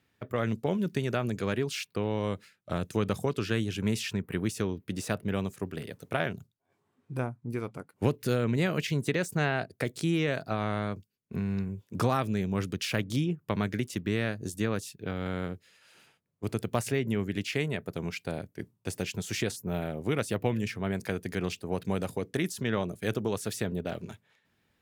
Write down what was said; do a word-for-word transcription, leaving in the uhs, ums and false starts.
Я правильно помню, ты недавно говорил, что э, твой доход уже ежемесячный превысил пятьдесят миллионов рублей. Это правильно? Да, где-то так. Вот э, мне очень интересно, какие э, э, главные, может быть, шаги помогли тебе сделать э, вот это последнее увеличение, потому что ты достаточно существенно вырос. Я помню еще момент, когда ты говорил, что вот мой доход тридцать миллионов, и это было совсем недавно.